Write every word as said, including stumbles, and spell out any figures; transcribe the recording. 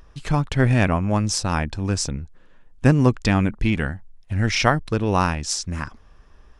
She cocked her head on one side to listen, then looked down at Peter, and her sharp little eyes snapped.